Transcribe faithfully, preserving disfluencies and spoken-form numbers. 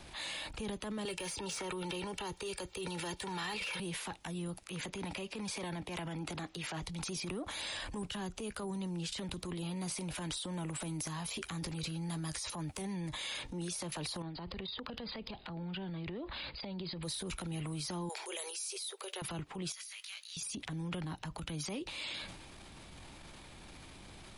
Terata malagasy misy roa indray no raha teka teny Vatomaly rehefa efa tena akaiky ny seranam-piaramanidina Ivato mihitsy izy ireo no raha teka ho ny ministra ny tontolo iainana sy ny fandrosoana lovain-jafy Anthony Rinina Max Fontaine misy valosoanjato ireo sokatra saika aondrana ireo saingy izy voasoroka mialoha izao mbola nisy sokatra valopolo isa saika isy anondrana akoatra izay